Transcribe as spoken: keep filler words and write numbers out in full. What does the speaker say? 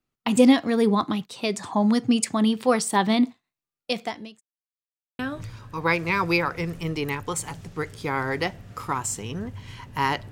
I didn't really want my kids home with me twenty-four seven, if that makes sense. Well, right now we are in Indianapolis at the Brickyard Crossing at